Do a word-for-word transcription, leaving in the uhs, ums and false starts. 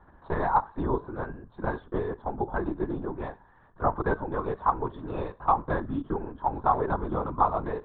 제 악시오 쓰는 지난십일 정부 관리들 인용해 트럼프 대통령의 장모진이 다음 달 미중 정상회담을 여는 방안을